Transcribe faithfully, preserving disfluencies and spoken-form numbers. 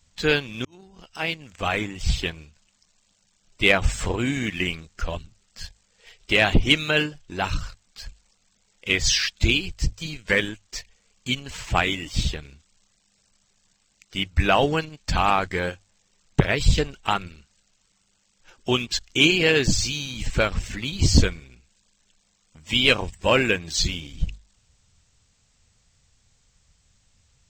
Nur ein Weilchen, der Frühling kommt, der Himmel lacht, es steht die Welt in Veilchen. Die blauen Tage brechen an, und ehe sie verfließen, wir wollen sie.